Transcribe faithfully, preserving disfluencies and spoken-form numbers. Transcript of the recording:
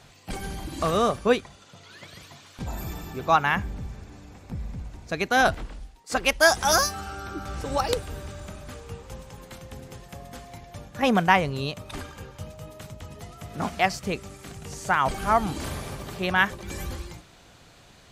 เออเฮ้ยเดี๋ยวก่อนนะสเก็ตเตอร์สเก็ตเตอร์เออสวยให้มันได้อย่างนี้น้องแอสเทคสาวถ้ำโอเคไหม